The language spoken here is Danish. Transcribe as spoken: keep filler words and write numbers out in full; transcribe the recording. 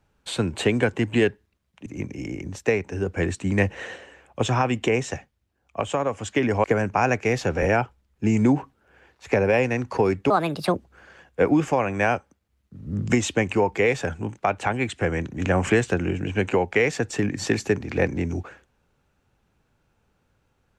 sådan tænker, det bliver en, en stat, der hedder Palæstina. Og så har vi Gaza. Og så er der forskellige hold. Kan man bare lade Gaza være lige nu? Skal der være en anden korridor mellem de to? Udfordringen er, hvis man gjorde Gaza, nu bare et tankeeksperiment, vi laver en flerstatsløsning, hvis man gjorde Gaza til et selvstændigt land lige nu,